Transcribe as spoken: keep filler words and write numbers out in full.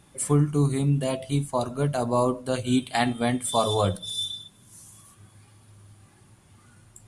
dreadful to him that he forgot about the heat and went forward.